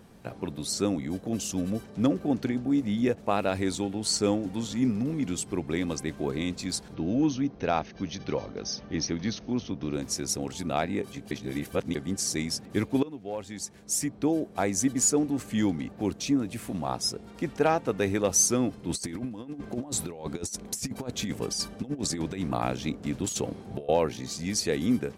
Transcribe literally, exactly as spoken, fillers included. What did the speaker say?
A produção e o consumo não contribuiria para a resolução dos inúmeros problemas decorrentes do uso e tráfico de drogas. Esse é o discurso durante sessão ordinária de dia vinte e seis. Herculano Borges citou a exibição do filme Cortina de Fumaça, que trata da relação do ser humano com as drogas psicoativas, no Museu da Imagem e do Som. Borges disse ainda